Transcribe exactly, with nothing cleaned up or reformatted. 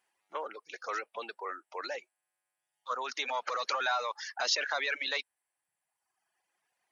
¿no? Lo que les corresponde por, por ley. Por último, por otro lado, ayer Javier Milei